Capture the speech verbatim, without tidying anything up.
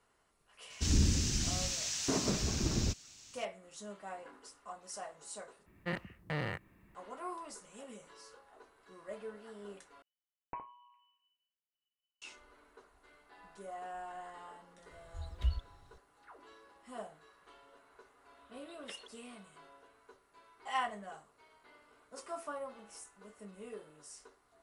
Again, there's no guy on the side of the surface. I wonder who his name is. Gregory Gan. Huh. Maybe it was Ganon. I don't know. Let's go find out what's with the news.